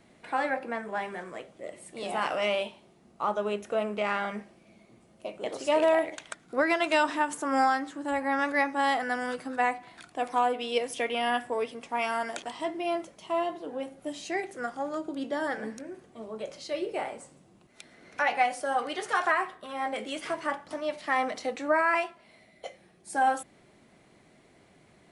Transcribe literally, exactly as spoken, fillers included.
Probably recommend lying them like this, because yeah. that way all the weight's going down, get, get together. We're going to go have some lunch with our grandma and grandpa, and then when we come back, they'll probably be sturdy enough where we can try on the headband tabs with the shirts, and the whole look will be done. Mm-hmm. And we'll get to show you guys. Alright guys, so we just got back, and these have had plenty of time to dry. So